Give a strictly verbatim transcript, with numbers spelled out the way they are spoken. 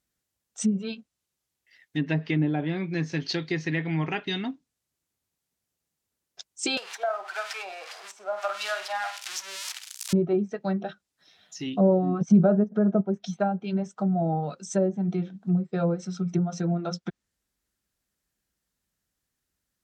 Sí, sí. Mientras que en el avión es el choque sería como rápido, ¿no? Sí, claro, creo que si vas dormido ya, pues, ni te diste cuenta. Sí. O si vas despierto, pues quizá tienes como, se ha de sentir muy feo esos últimos segundos.